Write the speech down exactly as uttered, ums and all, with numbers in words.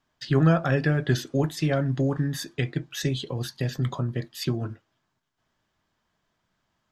Das junge Alter des Ozeanbodens ergibt sich aus dessen Konvektion.